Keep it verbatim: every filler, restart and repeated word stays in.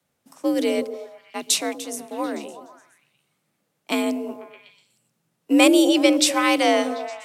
concluded that church is boring. And many even try to